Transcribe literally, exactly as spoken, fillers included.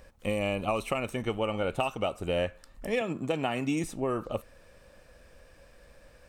And I was trying to think of what I'm going to talk about today. And, you know, the nineties were a